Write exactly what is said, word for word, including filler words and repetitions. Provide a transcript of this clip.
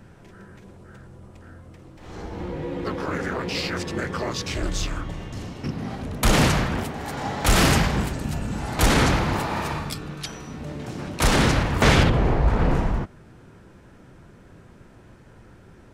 The graveyard shift may cause cancer.